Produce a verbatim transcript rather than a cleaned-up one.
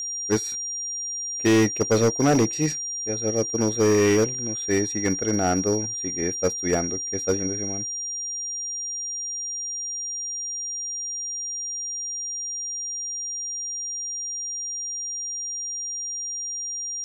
Pues, ¿qué, qué ha pasado con Alexis? Que hace rato no sé de él, no sé, sigue entrenando, sigue, está estudiando, ¿qué está haciendo ese man?